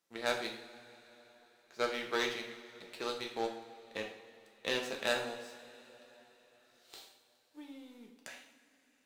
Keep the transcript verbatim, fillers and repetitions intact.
Are we happy? Because I'll be raging and killing people and innocent animals.